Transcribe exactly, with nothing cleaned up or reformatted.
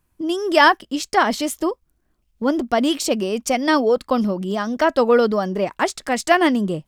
ನಿಂಗ್ಯಾಕ್ ಇಷ್ಟ್ ಅಶಿಸ್ತು?! ಒಂದ್ ಪರೀಕ್ಷೆಗೆ ಚೆನ್ನಾಗ್ ಓದ್ಕೊಂಡ್ಹೋಗಿ ಅಂಕ ತಗೊಳೋದು ಅಂದ್ರೆ ಅಷ್ಟ್ ಕಷ್ಟನಾ ನಿಂಗೆ?!